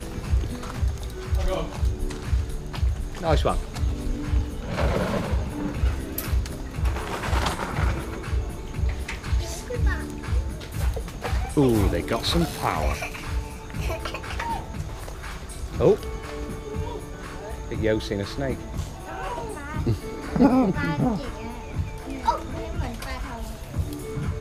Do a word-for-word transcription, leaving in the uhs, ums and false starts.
I got him. Nice one. Ooh, they got some power. Oh, I think Yo's seen a snake.